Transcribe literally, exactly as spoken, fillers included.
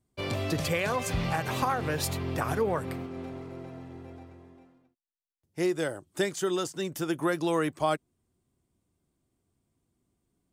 Details at harvest dot org. Hey there. Thanks for listening to the Greg Laurie podcast.